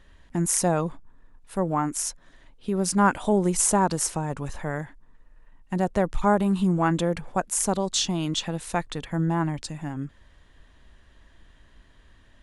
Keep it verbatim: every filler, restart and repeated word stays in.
And so, for once, he was not wholly satisfied with her, and at their parting he wondered what subtle change had affected her manner to him.